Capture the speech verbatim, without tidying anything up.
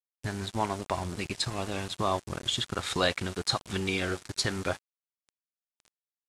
And there's one on the bottom of the guitar there as well, where it's just got a flaking of the top veneer of the timber.